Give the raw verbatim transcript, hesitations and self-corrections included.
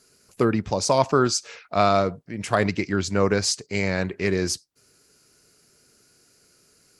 thirty plus offers uh, in trying to get yours noticed. And it is